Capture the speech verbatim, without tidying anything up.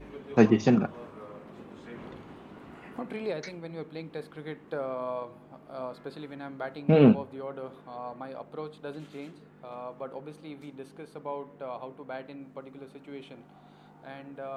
suggestion का. Not really. I think when you're playing Test cricket, uh, uh, especially when I'm batting hmm. above the order, uh, my approach doesn't change. Uh, but obviously, we discuss about uh, how to bat in particular situation, and. Uh,